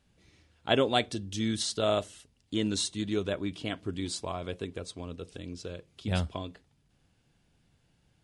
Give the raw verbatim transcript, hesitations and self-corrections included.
I don't like to do stuff in the studio that we can't produce live. I think that's one of the things that keeps yeah. punk.